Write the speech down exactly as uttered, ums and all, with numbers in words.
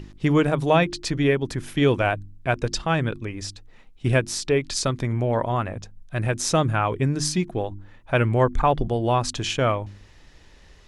He would have liked to be able to feel that, at the time at least, he had staked something more on it, and had somehow, in the sequel, had a more palpable loss to show.